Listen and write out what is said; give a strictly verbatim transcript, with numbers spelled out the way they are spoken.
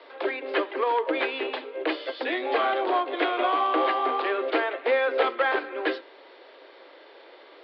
Streets of glory. Sing while you're walking along. Children, here's a brand new